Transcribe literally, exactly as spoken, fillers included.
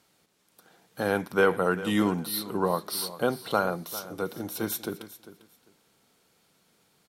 And there were dunes, rocks, and plants that insisted.